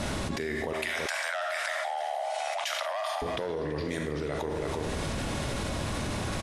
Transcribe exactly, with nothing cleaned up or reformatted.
de cualquiera entenderá que tengo mucho trabajo, todos los miembros de la corporación.